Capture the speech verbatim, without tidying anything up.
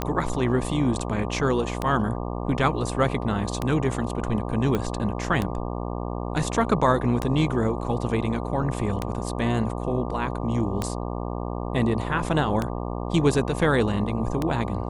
gruffly refused by a churlish farmer, who doubtless recognized no difference between a canoeist and a tramp, I struck a bargain with a Negro cultivating a cornfield with a band of coal-black mules, and in half an hour he was at the ferry landing with a wagon